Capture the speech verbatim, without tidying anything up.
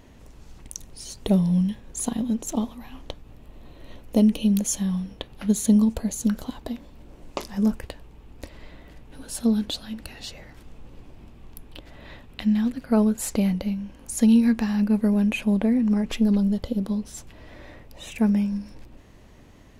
Stone silence all around. Then came the sound of a single person clapping. I looked. It was the lunch line cashier. And now the girl was standing, slinging her bag over one shoulder and marching among the tables, strumming